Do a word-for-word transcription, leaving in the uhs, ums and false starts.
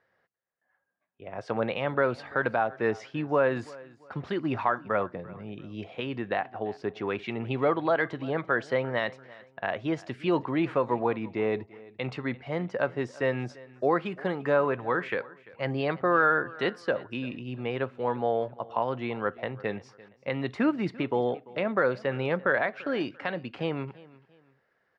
Yeah, so when Ambrose heard about this, he was completely heartbroken. He, he hated that whole situation, and he wrote a letter to the emperor saying that uh, he has to feel grief over what he did and to repent of his sins, or he couldn't go and worship. And the emperor did so. He, he made a formal apology and repentance. And the two of these people, Ambrose and the emperor, actually kind of became